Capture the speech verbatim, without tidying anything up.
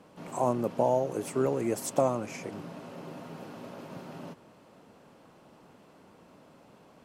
on the ball is really astonishing.